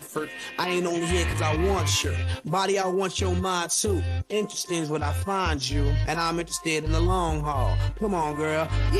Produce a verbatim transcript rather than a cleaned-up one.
I ain't only here cause I want your body, I want your mind too. Interesting is what I find you, and I'm interested in the long haul. Come on, girl. Yeah.